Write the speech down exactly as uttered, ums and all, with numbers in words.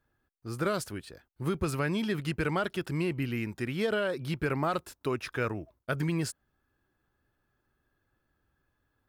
Здравствуйте! Вы позвонили в гипермаркет мебели и интерьера гипермарт точка ру. Администратор